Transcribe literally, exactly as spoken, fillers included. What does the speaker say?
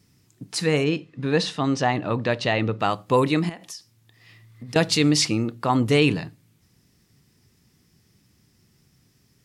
Twee, bewust van zijn ook dat jij een bepaald podium hebt, dat je misschien kan delen.